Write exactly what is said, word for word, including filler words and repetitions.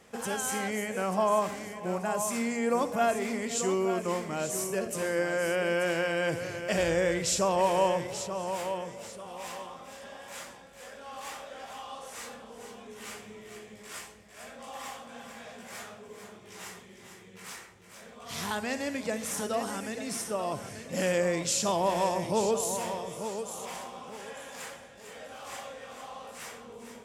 سینه ها منزیر و پریشون و مستته ای شاه همه نمیگن صدا همه نیستا ای شاه